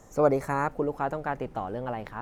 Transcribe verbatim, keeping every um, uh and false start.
สวัสดีครับคุณลูกค้าต้องการติดต่อเรื่องอะไรครับ